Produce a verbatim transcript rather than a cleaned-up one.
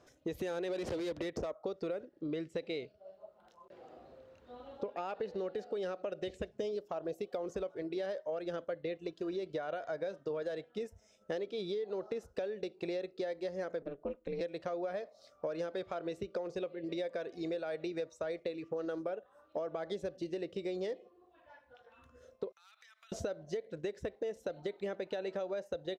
जिससे आने वाली सभी अपडेट्स आपको तुरंत मिल सके। तो आप इस नोटिस को यहाँ पर देख सकते हैं, ये फार्मेसी काउंसिल ऑफ इंडिया है और यहाँ पर डेट लिखी हुई है ग्यारह अगस्त दो हज़ार इक्कीस, यानी कि ये नोटिस कल डिक्लेयर किया गया है। यहाँ पे बिल्कुल क्लियर लिखा हुआ है और यहाँ पे फार्मेसी काउंसिल ऑफ इंडिया का email ID, website, telephone number और बाकी सब चीज़ें लिखी गई हैं। तो आप यहाँ पर सब्जेक्ट देख सकते हैं, सब्जेक्ट यहाँ पे क्या लिखा हुआ है, सब्जेक्ट